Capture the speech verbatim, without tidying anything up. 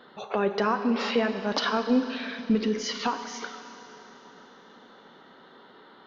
Auch bei Datenfernübertragung mittels Fax.